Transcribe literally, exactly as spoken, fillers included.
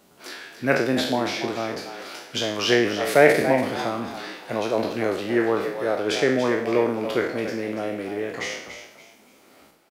Net de winstmarge gedraaid. We zijn van zeven naar vijftig man gegaan. En als ik entrepreneur of the year word, ja, er is geen mooie beloning om terug mee te nemen naar je medewerkers.